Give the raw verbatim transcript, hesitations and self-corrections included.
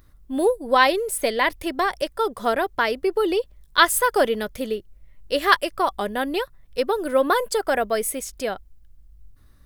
ମୁଁ wine cellar ଥିବା ଏକ ଘର ପାଇବି ବୋଲି ଆଶା କରିନଥିଲି, ଏହା ଏକ ଅନନ୍ୟ ଏବଂ ରୋମାଞ୍ଚକର ବୈଶିଷ୍ଟ୍ୟ।